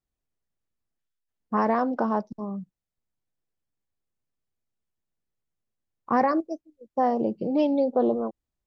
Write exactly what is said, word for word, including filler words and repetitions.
आराम कहा था। आराम कैसे होता है लेकिन, नहीं नहीं पहले मैं